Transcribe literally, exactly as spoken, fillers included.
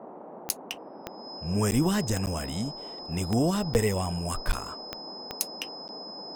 Mweri wa Januari nĩguo wa mbere wa mwaka.